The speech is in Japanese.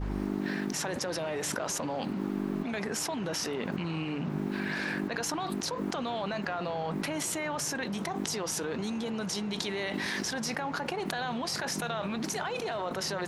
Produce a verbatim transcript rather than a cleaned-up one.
されちゃうじゃないですか。その損だし、うん、なんかそのちょっとのなんかあの訂正をする、リタッチをする人間の人力でそれ時間をかけれたら、もしかしたら別にアイディアは私は